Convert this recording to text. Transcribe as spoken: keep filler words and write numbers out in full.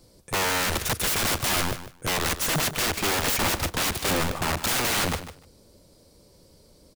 קצת קשה לפעם להציג אותו כי עשינו את הפרויקט הקל מאוד.